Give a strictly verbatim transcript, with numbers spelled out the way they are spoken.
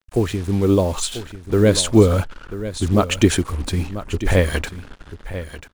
Forty of them were lost. The rest were, with much difficulty, repaired.